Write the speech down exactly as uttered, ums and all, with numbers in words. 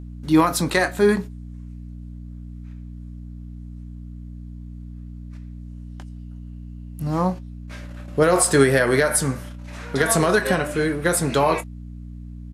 Do you want some cat food? No? What else do we have? We got some we got some other kind of food. We got some dog